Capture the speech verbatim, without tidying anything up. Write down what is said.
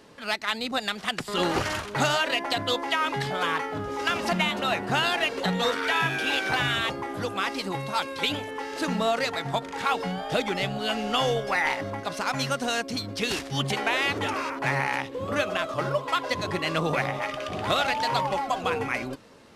รายการนี้เพื่อนนำท่านสู่เคอเรตจตูบจอมขลาดนำแสดงโดยเคอเรตจตูบจอมขี้ขลาดลูกหมาที่ถูกทอดทิ้งซึ่งเมื่อเรียกไปพบเข้าเธออยู่ในเมืองโนแวร์กับสามีของเธอที่ชื่ออูชินแบกแต่เรื่องน่าขนลุกมักจะเกิดขึ้นในโนแวร์เคอเรตจะต้องปกป้องบ้านใหม่